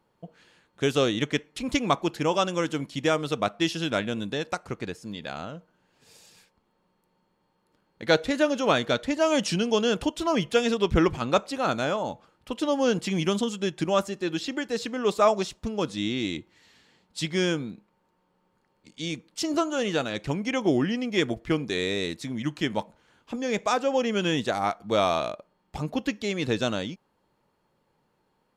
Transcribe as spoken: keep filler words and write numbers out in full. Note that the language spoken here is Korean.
그래서 이렇게 팅팅 맞고 들어가는 걸 좀 기대하면서 맞대슛을 날렸는데 딱 그렇게 됐습니다. 그러니까 퇴장을 좀 아니까 퇴장을 주는 거는 토트넘 입장에서도 별로 반갑지가 않아요. 토트넘은 지금 이런 선수들이 들어왔을 때도 십일 대 십일로 싸우고 싶은 거지. 지금 이 친선전이잖아요. 경기력을 올리는 게 목표인데 지금 이렇게 막 한 명이 빠져버리면은 이제 아 뭐야 방코트 게임이 되잖아요.